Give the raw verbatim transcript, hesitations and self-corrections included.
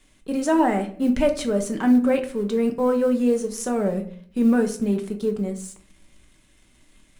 It is I, impetuous and ungrateful during all your years of sorrow, who most need forgiveness.